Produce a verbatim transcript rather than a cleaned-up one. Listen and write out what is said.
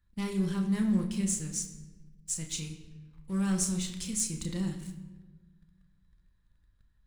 "Now you will have no more kisses," said she, "or else I should kiss you to death."